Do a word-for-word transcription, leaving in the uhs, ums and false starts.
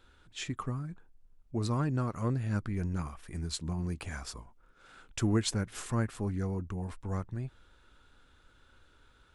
she cried. Was I not unhappy enough in this lonely castle, to which that frightful yellow dwarf brought me?